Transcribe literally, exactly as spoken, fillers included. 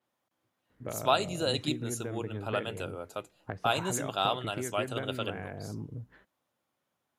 Zwei dieser Ergebnisse wurden im Parlament erörtert, eines im Rahmen eines weiteren Referendums.